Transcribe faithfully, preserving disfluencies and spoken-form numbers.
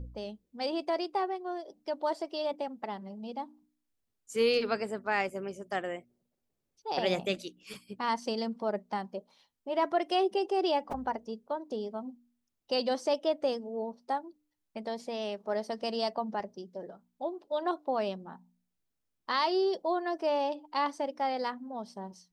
Sí. Me dijiste ahorita vengo que puede ser que llegue temprano y mira. Sí, para que sepa, se me hizo tarde, pero ya estoy Sí. aquí. Así lo importante. Mira, porque es que quería compartir contigo, que yo sé que te gustan, entonces por eso quería compartírtelo. Un- unos poemas. Hay uno que es acerca de las musas.